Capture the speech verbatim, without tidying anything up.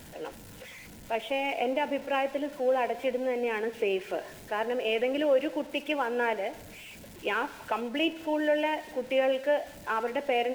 പക്ഷേ എൻ്റെ അഭിപ്രായത്തിൽ സ്കൂൾ അടച്ചിടുന്നത് തന്നെയാണ് സേഫ്. കാരണം ഏതെങ്കിലും ഒരു കുട്ടിക്ക് വന്നാൽ ആ കംപ്ലീറ്റ് സ്കൂളിലുള്ള കുട്ടികൾക്ക് അവരുടെ പേരൻസ്